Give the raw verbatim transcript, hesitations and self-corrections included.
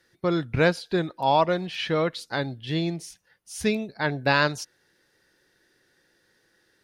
People dressed in orange shirts and jeans sing and dance.